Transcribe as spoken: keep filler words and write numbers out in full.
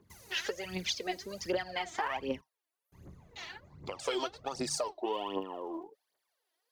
fazer um investimento muito grande nessa área. Pronto, foi uma transição com